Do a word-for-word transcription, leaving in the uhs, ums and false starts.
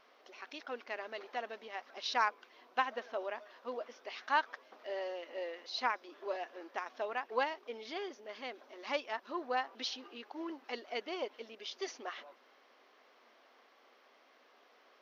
الحقيقة والكرامة اللي طلب بها الشعب بعد الثورة هو استحقاق شعبي ومتاع الثورة، وإنجاز مهام الهيئة هو باش يكون الأداة اللي باش تسمح